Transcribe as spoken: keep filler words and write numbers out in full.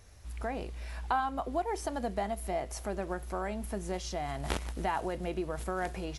Great. Um, what are some of the benefits for the referring physician that would maybe refer a patient